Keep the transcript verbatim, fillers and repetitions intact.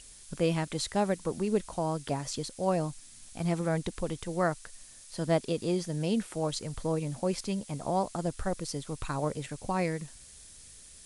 They have discovered what we would call gaseous oil and have learned to put it to work, so that it is the main force employed in hoisting and all other purposes where power is required.